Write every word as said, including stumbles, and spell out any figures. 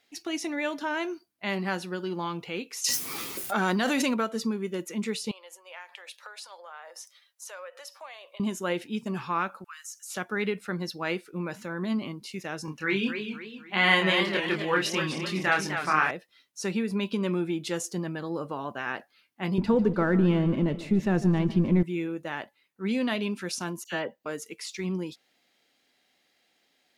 takes place in real time and has really long takes. Uh, another thing about this movie that's interesting is in the actors' personal lives. So at this point in his life, Ethan Hawke was separated from his wife, Uma Thurman, in two thousand three, and they ended up divorcing in two thousand five. So he was making the movie just in the middle of all that. And he told The Guardian in a two thousand nineteen interview that reuniting for Sunset was extremely